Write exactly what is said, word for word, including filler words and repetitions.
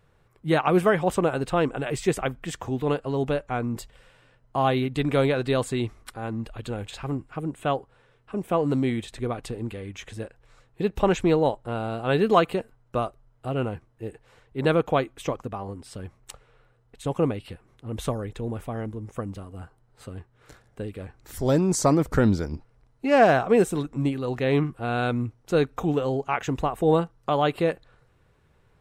Yeah, I was very hot on it at the time, and it's just I've just cooled on it a little bit, and I didn't go and get the D L C, and I don't know, just haven't haven't felt haven't felt in the mood to go back to Engage, because it it did punish me a lot, uh, and I did like it, but I don't know, it it never quite struck the balance, so it's not going to make it, and I'm sorry to all my Fire Emblem friends out there. So there you go. Flynn, Son of Crimson. Yeah, I mean, it's a neat little game. Um, it's a cool little action platformer. I like it.